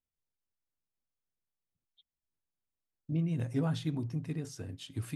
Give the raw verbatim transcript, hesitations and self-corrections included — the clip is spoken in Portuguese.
Menina, eu achei muito interessante. Eu